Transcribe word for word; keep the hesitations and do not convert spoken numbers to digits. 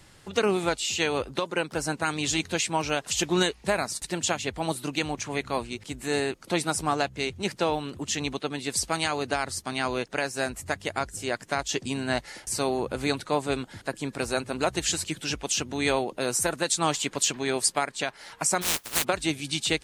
obdarowywać się dobrem, prezentami, jeżeli ktoś może, szczególnie teraz, w tym czasie, pomóc drugiemu człowiekowi, kiedy ktoś z nas ma lepiej, niech to uczyni, bo to będzie wspaniały dar, wspaniały prezent. Takie akcje jak ta czy inne są wyjątkowym takim prezentem dla tych wszystkich, którzy potrzebują serdeczności, potrzebują wsparcia, a sami bardziej widzicie,